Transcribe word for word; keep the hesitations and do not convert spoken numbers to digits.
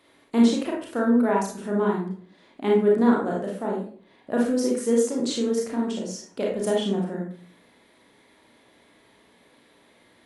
And she kept firm grasp of her mind, and would not let the fright, of whose existence she was conscious, get possession of her.